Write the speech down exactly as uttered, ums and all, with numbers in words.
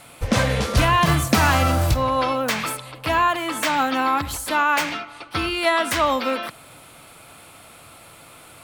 God is fighting for us. God is on our side. He has overcome.